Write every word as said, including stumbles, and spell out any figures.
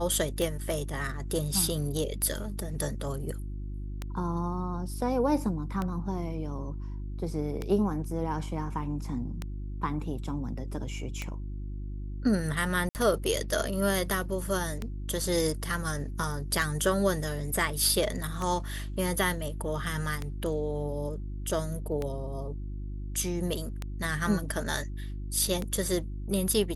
水电费的啊，电信业者等等都有。哦，所以为什么他们会有就是英文资料需要翻译成繁体中文的这个需求？嗯，还蛮特别的，因为大部分就是他们呃讲中文的人在线，然后因为在美国还蛮多中国居民，那他们可能先就是年纪比